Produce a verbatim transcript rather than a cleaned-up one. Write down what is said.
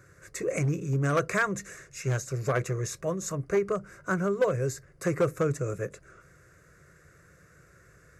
to any email account. She has to write a response on paper and her lawyers take a photo of it.